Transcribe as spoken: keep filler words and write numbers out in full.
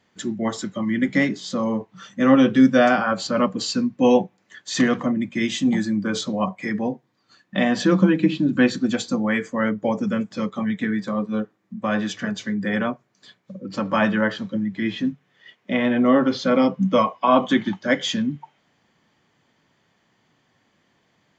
two boards to communicate. So in order to do that, I've set up a simple serial communication using this S W A T cable. And serial communication is basically just a way for both of them to communicate with each other by just transferring data. It's a bidirectional communication. And in order to set up the object detection,